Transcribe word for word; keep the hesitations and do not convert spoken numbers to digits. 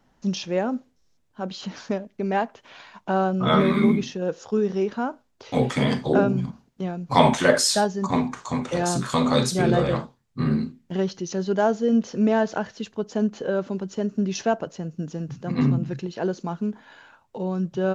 sind schwer, habe ich gemerkt. Ähm, Ähm, neurologische Frühreha. okay, oh, Ähm, ja. ja, da Komplex, sind, kom komplexe ja, ja, Krankheitsbilder, leider. ja. Hm. Richtig, also da sind mehr als achtzig Prozent äh, von Patienten, die Schwerpatienten sind. Da muss man Hm. wirklich alles machen. Und